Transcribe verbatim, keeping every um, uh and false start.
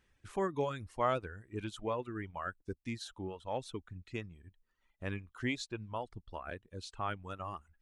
Before going farther, it is well to remark that these schools also continued and increased and multiplied as time went on.